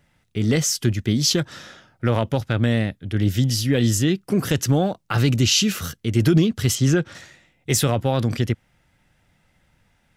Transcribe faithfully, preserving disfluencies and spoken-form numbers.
et l'est du pays. Le rapport permet de les visualiser concrètement avec des chiffres et des données précises. Et ce rapport a donc été